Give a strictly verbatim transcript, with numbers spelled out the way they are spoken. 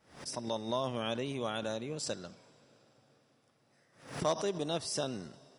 صلى الله عليه وعلى آله وسلم. فطب نفسا